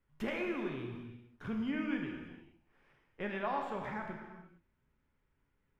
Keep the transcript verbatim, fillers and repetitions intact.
daily community. And it also happened